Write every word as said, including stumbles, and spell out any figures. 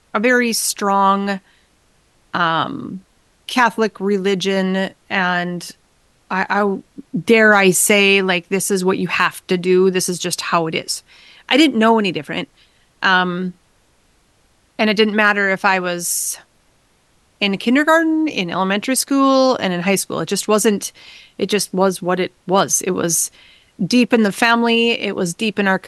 a very strong um, Catholic religion, and I, I dare I say, like, this is what you have to do. This is just how it is. I didn't know any different. Um, and it didn't matter if I was in kindergarten, in elementary school, and in high school. It just wasn't, it just was what it was. It was deep in the family. It was deep in our